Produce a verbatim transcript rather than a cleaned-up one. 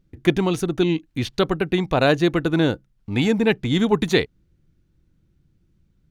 Cricket മത്സരത്തിൽ ഇഷ്ടപ്പെട്ട team പരാജയപ്പെട്ടതിന് നീയെന്തിനാ TV. പൊട്ടിച്ചേ?